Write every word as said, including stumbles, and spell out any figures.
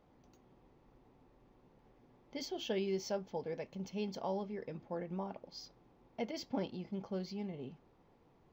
This will show you the subfolder that contains all of your imported models. At this point, you can close Unity.